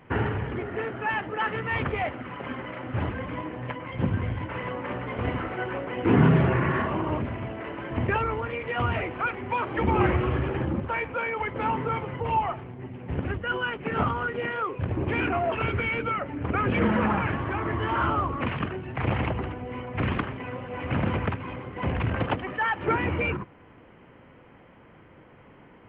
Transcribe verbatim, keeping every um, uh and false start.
He's too fast, we're not gonna make it! Jonah, what are you doing? That's Muscovite! Same thing that we bounced on before! There's no way I can hold you! Can't hold him either! Now you run! Jonah, no! It's not breaking!